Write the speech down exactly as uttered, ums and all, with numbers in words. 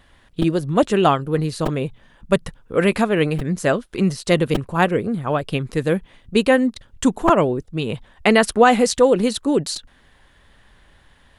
He was much alarmed when he saw me, but recovering himself, instead of inquiring how I came thither, began to quarrel with me, and ask why I stole his goods.